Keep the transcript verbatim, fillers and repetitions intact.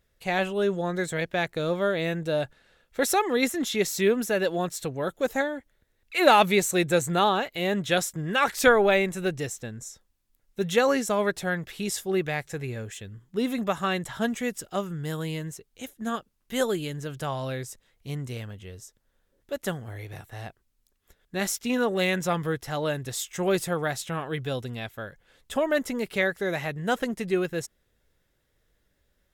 casually wanders right back over, and uh, for some reason she assumes that it wants to work with her. It obviously does not, and just knocks her away into the distance. The jellies all return peacefully back to the ocean, leaving behind hundreds of millions, if not billions of dollars in damages. But don't worry about that. Nastina lands on Brutella and destroys her restaurant rebuilding effort, tormenting a character that had nothing to do with this.